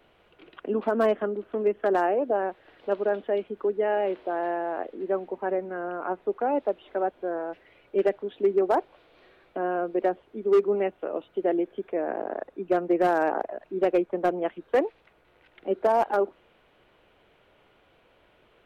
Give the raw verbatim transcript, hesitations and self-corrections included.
Lujama ejan duzun bezala, eh, da laborantza egikoia eta iraunko jaren uh, azoka eta pixka bat uh, erakus lehio bat. Uh, beraz, hiru egunez ostiraletik uh, igandera iragaiten da miagitzen. Eta hau